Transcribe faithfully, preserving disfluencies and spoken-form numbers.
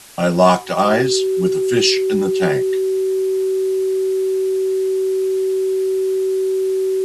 I locked eyes with a fish in the tank.